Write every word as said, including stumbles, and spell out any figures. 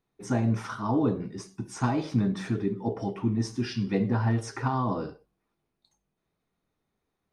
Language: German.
seinen Frauen ist bezeichnend für den opportunistischen Wendehals Karl.